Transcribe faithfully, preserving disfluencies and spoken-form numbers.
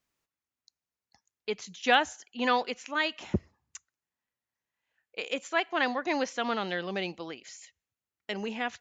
It's just, you know, it's like it's like when I'm working with someone on their limiting beliefs, and we have